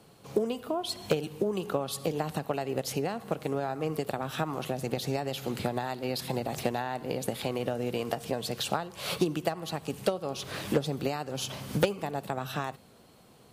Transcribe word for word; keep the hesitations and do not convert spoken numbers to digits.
únicos. El únicos enlaza con la diversidad porque nuevamente trabajamos las diversidades funcionales, generacionales, de género, de orientación sexual. Invitamos a que todos los empleados vengan a trabajar